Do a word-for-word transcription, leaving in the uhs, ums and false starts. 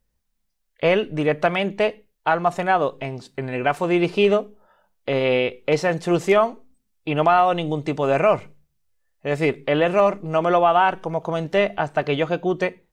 él directamente ha almacenado en, en el grafo dirigido eh, esa instrucción y no me ha dado ningún tipo de error. Es decir, el error no me lo va a dar, como os comenté, hasta que yo ejecute